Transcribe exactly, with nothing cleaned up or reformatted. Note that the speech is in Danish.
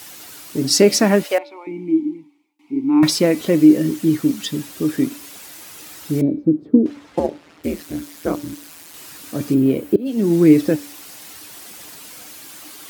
Den seksoghalvfjerds-årige Emilie blev Marshall-klaveret i huset på Fyn. Det er altså to år efter dommen, og det er en uge efter